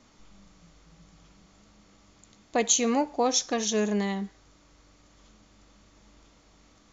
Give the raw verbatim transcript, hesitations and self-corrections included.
почему кошка жирная